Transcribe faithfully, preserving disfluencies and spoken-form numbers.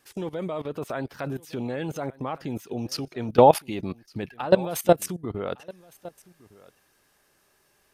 Im November wird es einen traditionellen Sankt Martins-Umzug im Dorf geben, mit allem, was dazugehört.